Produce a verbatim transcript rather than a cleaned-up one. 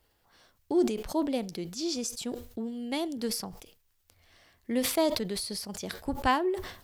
ou des problèmes de digestion ou même de santé. Le fait de se sentir coupable